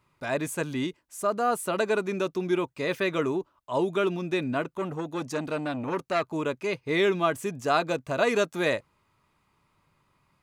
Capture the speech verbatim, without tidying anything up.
ಪ್ಯಾರಿಸ್ಸಲ್ಲಿ ಸದಾ ಸಡಗರದಿಂದ ತುಂಬಿರೋ ಕೆಫೆಗಳು ಅವ್ಗಳ್ ಮುಂದೆ ನಡ್ಕೊಂಡ್ ಹೋಗೋ ಜನ್ರನ್ನ ನೋಡ್ತಾ ಕೂರಕ್ಕೆ ಹೇಳ್ಮಾಡ್ಸಿದ್ ಜಾಗದ್ ಥರ ಇರತ್ವೆ.